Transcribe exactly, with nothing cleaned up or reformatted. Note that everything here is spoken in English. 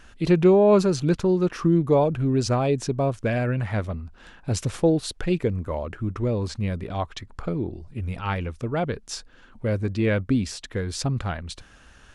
It adores as little the true God who resides above there in heaven as the false pagan god who dwells near the Arctic Pole in the Isle of the Rabbits, where the dear beast goes sometimes.